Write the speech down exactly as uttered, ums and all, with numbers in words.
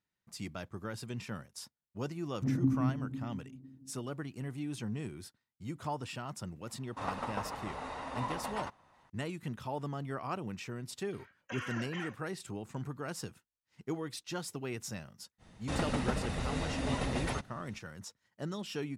To you by Progressive Insurance. Whether you love true crime or comedy, celebrity interviews or news, you call the shots on what's in your podcast queue. And guess what? Now you can call them on your auto insurance too with the Name Your Price tool from Progressive. It works just the way it sounds. You tell Progressive how much you want to pay for car insurance, and they'll show you